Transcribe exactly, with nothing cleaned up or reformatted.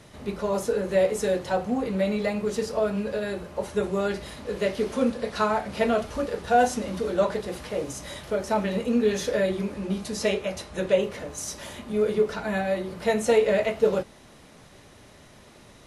Because uh, there is a taboo in many languages on, uh, of the world that you couldn't, a car, cannot put a person into a locative case. For example, in English uh, you need to say at the baker's. You, you, uh, you can say uh, at the